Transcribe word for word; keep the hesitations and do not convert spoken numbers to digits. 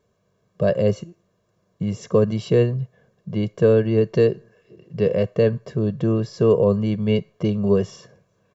but as his condition deteriorated the attempt to do so only made thing worse